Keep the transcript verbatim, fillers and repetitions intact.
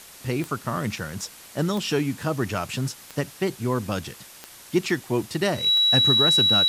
Pay for car insurance, and they'll show you coverage options that fit your budget. Get your quote today at Progressive dot